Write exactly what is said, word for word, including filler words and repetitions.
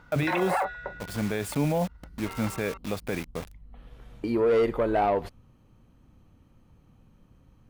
Virus, opción B, Sumo, y opción C, Los Pericos. Y voy a ir con la opción